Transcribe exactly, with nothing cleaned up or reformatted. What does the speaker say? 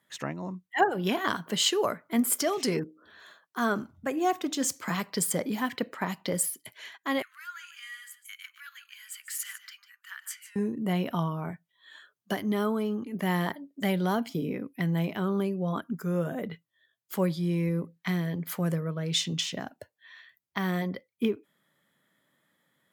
strangle them? Oh, yeah, for sure. And still do. Um, but you have to just practice it. You have to practice. And it really is, it really is accepting that that's who they are, but knowing that they love you and they only want good for you and for the relationship. And it